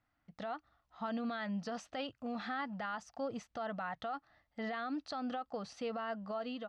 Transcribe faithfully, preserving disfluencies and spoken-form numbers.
भित्र हनुमान जस्तै उहाँ दासको स्तरबाट रामचन्द्रको सेवा गरिरह